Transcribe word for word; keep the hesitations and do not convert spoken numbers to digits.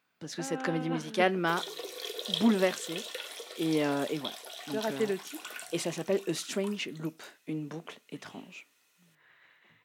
Parce que cette comédie musicale m'a bouleversée. Et, euh, et voilà. Je vais rappeler euh, le titre. Et ça s'appelle A Strange Loop, une boucle étrange.